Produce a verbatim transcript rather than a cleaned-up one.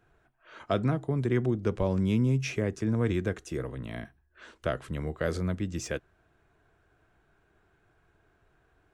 Однако он требует дополнения тщательного редактирования. Так в нем указано пятьдесят